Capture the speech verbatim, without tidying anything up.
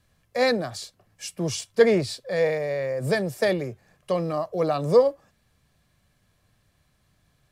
Ένας στους τρεις ε, δεν θέλει τον Ολλανδό.